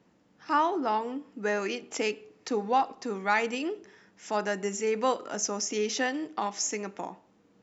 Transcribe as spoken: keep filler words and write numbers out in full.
how long will it take to walk to Riding for the Disabled Association of Singapore